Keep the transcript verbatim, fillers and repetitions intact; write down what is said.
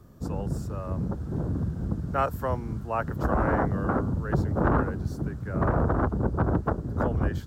Results, um, not from lack of trying or racing hard. I just think uh, the culmination